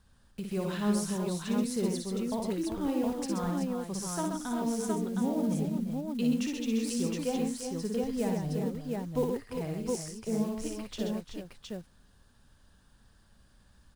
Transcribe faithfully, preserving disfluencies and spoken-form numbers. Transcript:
If your household duties will occupy your time for some hours in the morning, introduce your guests to the piano, bookcase, or picture.